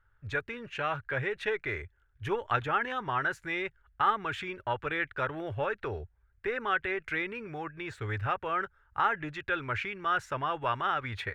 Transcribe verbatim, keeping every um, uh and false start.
જતિન શાહ કહે છે કે, જો અજાણ્યા માણસને આ મશીન ઓપરેટ કરવું હોય તો, તે માટે ટ્રેનિંગ મોડની સુવિધા પણ આ ડિજિટલ મશીનમાં સમાવવામાં આવી છે.